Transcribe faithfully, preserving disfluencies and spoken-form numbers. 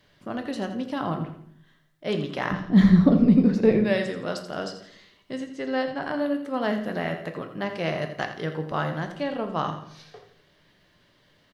Mä aina kysyn, että mikä on? Ei mikään, on niinku se yleisin vastaus. Ja sitten silleen, että älä nyt valehtelee, että kun näkee, että joku painaa, että kerro vaan.